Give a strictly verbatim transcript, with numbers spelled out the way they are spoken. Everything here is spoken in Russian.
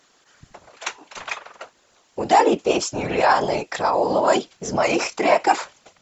удали песню рианны карауловой из моих треков